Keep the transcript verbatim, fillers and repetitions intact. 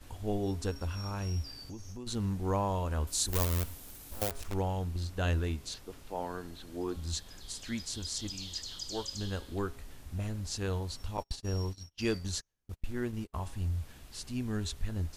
Holds at the high, with bosom broad outswelling. All throbs dilates the farms, woods, streets of cities, workmen at work, mansails, topsails, jibs appear in the offing, steamers pennant,